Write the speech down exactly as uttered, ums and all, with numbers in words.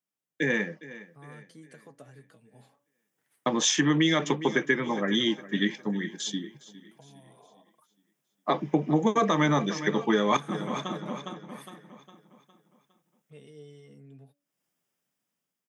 ええ。ああ、聞いたことあるかも。あの渋みがちょっと出てるのがいいっていう人もいるし、あ、ぼ僕はダメなんですけど、ホヤは。えー、